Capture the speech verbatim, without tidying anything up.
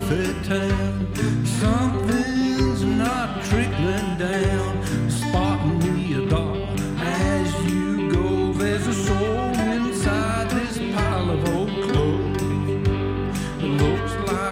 town. Something's not trickling down. Spot me a dollar as you go. There's a soul inside this pile of old clothes. It looks like